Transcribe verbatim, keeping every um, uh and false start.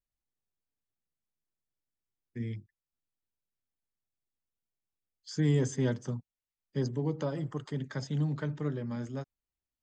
Sí, sí, es cierto. Es Bogotá y porque casi nunca el problema es la